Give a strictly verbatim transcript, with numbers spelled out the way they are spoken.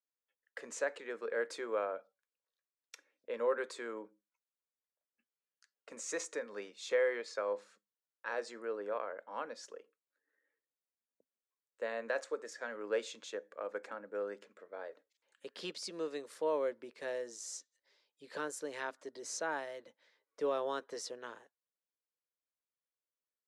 consecutively, or to, uh, in order to consistently share yourself as you really are, honestly, then that's what this kind of relationship of accountability can provide. It keeps you moving forward because you constantly have to decide, do I want this or not?